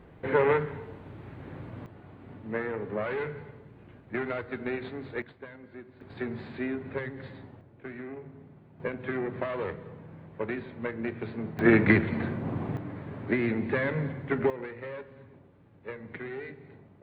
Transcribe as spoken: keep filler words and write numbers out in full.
Mayor Ryan, the United Nations extends its sincere thanks to you and to your father for this magnificent gift. We intend to go ahead and create